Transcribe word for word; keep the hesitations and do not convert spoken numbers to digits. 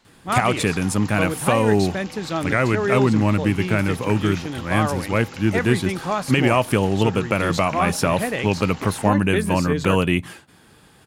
couch it in some kind of faux. Like I would, I wouldn't want to be the kind of ogre that demands his wife to do the dishes. Maybe I'll feel a little bit better about myself, a little bit of performable vulnerability.